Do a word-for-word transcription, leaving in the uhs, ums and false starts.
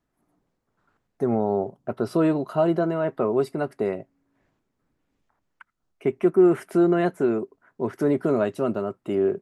でも、やっぱりそういう変わり種はやっぱり美味しくなくて、結局普通のやつを普通に食うのが一番だなっていう